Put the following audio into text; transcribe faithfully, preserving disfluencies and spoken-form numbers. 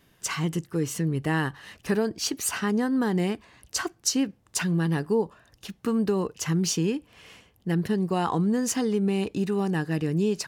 잘 듣고 있습니다. 결혼 십사 년 만에 첫 집 장만하고 기쁨도 잠시 남편과 없는 살림에 이루어 나가려니